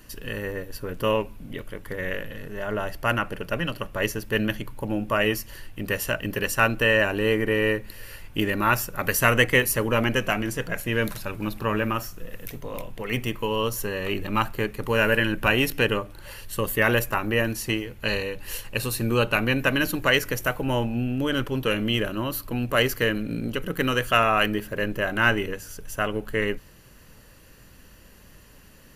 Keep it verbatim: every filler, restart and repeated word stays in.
eh, sobre todo yo creo que de habla hispana, pero también otros países ven México como un país interesa- interesante, alegre y demás, a pesar de que seguramente también se perciben pues algunos problemas eh, tipo políticos eh, y demás que, que puede haber en el país, pero sociales también, sí, eh, eso sin duda. También también es un país que está como muy en el punto de mira, ¿no? Es como un país que yo creo que no deja indiferente a nadie, es, es algo que